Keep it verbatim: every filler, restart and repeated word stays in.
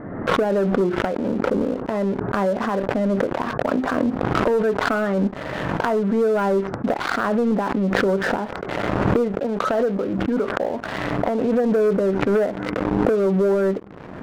incredibly frightening to me, and I had a panic attack one time. Over time, I realized that having that mutual trust is incredibly beautiful, and even though there's risk, the reward